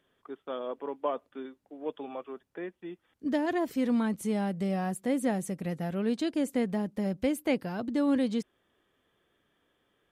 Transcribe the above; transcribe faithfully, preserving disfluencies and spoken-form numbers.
că s-a aprobat cu votul majorității. Dar afirmația de astăzi a secretarului C E C este dată peste cap de un registru